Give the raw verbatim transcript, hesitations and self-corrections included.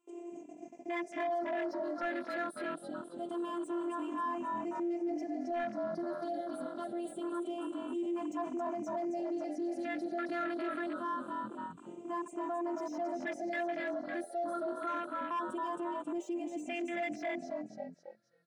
That's how I feel. The demands are really high. The commitment to the job, to the feelings of every single day. Even in tough moments when maybe it's easier to go down a different path. That's the moment to show the personality, the soul of the clock. All together, pushing in the same direction.